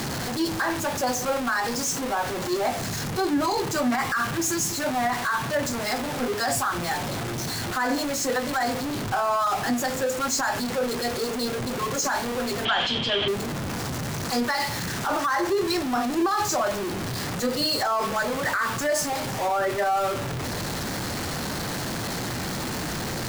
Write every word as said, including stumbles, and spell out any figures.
भी unsuccessful marriages की बात होती है तो लोग जो है एक्ट्रेसेस जो है एक्टर जो है वो खुलकर सामने आते हैं। हाल ही में श्वेता तिवारी की अनसक्सेसफुल शादी को लेकर एक नहीं बल्कि दो दो शादियों को लेकर बातचीत चल रही थी। इनफैक्ट अब हाल ही में महिमा चौधरी जो कि बॉलीवुड एक्ट्रेस है और